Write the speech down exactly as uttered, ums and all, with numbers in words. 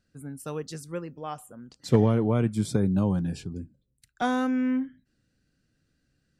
And so it just really blossomed. So why why did you say no initially? Um,